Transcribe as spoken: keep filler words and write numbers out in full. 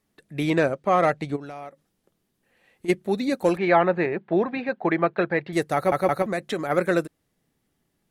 டீன பாராட்டியுள்ளார். இப்புதிய கொள்கையானது பூர்வீக குடிமக்கள் பற்றிய தகவல் மற்றும் அவர்களது